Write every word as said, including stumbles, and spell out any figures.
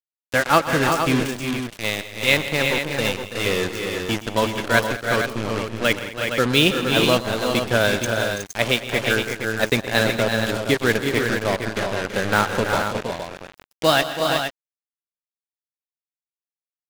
they're out to this huge, huge, and Dan Campbell's thing is he's the most aggressive coach in the league. Like, like for me, I love this because I hate kickers. I think the N F L should just get rid of kickers altogether. They're not football. But, but